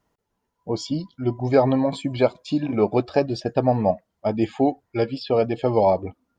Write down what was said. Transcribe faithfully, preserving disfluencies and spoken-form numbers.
Aussi, le Gouvernement suggère-t-il le retrait de cet amendement ; à défaut, l'avis serait défavorable.